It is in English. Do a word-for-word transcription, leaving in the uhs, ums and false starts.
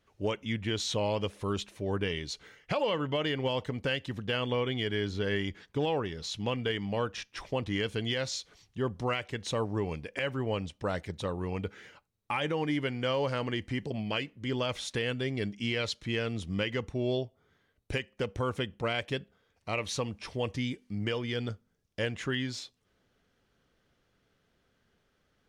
what you just saw the first four days. Hello, everybody, and welcome. Thank you for downloading. It is a glorious Monday, March twentieth, and yes, your brackets are ruined. Everyone's brackets are ruined. I don't even know how many people might be left standing in E S P N's mega pool. Pick the perfect bracket out of some twenty million entries.